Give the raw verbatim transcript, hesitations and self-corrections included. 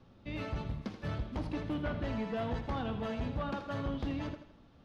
Mosquito já tem que dar um fora, vai embora pra longe.